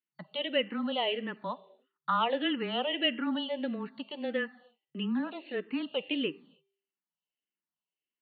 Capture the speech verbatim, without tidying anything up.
മറ്റൊരു ബെഡ്റൂമിലായിരുന്നപ്പോ ആളുകൾ വേറൊരു ബെഡ്റൂമിൽ നിന്ന് മോഷ്ടിക്കുന്നത് നിങ്ങളുടെ ശ്രദ്ധയിൽപ്പെട്ടില്ലേ?